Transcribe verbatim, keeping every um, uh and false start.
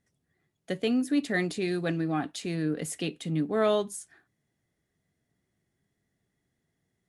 The things we turn to when we want to escape to new worlds,